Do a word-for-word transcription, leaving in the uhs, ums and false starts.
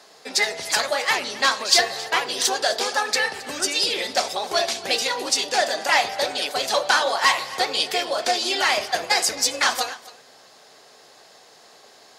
才会爱你那么深，把你说的都当真。如今一人等黄昏，每天无尽的等待，等你回头把我爱，等你给我的依赖，等待曾经那份。